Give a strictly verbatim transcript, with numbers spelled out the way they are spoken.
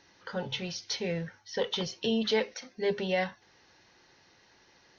countries too, such as Egypt, Libya,